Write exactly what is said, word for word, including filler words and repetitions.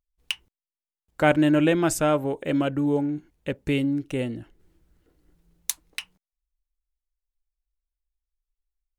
Kar neno lee ma Tsavo e maduong' e piny Kenya.